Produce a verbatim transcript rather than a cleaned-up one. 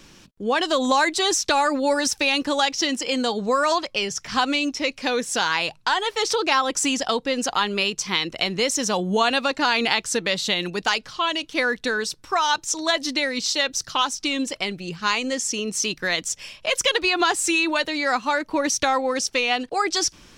One of the largest Star Wars fan collections in the world is coming to Kosai. Unofficial Galaxies opens on May tenth, and this is a one-of-a-kind exhibition with iconic characters, props, legendary ships, costumes, and behind-the-scenes secrets. It's going to be a must-see whether you're a hardcore Star Wars fan or just